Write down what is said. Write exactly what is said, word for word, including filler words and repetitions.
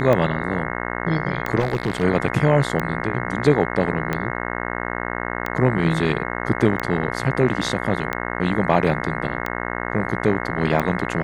가 많아서 네네. 그런 것도 저희가 다 케어할 수 없는데 문제가 없다 그러면은 그러면 이제 그때부터 살 떨리기 시작하죠. 어, 이건 말이 안 된다. 그럼 그때부터 뭐 야근도 좀